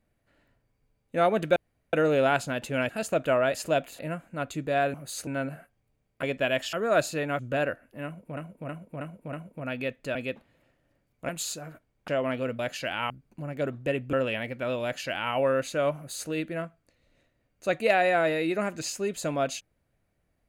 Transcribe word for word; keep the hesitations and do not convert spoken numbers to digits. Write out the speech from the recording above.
You know, I went to bed early last night too, and I, I slept all right. Slept, you know, not too bad. And then I get that extra. I realized, you know, better. You know, when I, when I, when I, when I, when I get, uh, I get, when I'm just, uh, when I go to extra hour, when I go to bed early, and I get that little extra hour or so of sleep. You know, it's like, yeah, yeah, yeah. You don't have to sleep so much.